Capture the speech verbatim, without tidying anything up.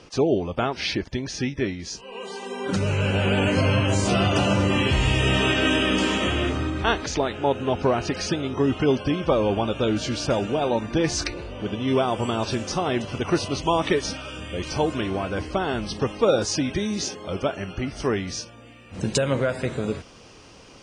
It's all about shifting C Ds. Acts like modern operatic singing group Il Divo are one of those who sell well on disc. With a new album out in time for the Christmas market, they've told me why their fans prefer C Ds over M P threes. The demographic of the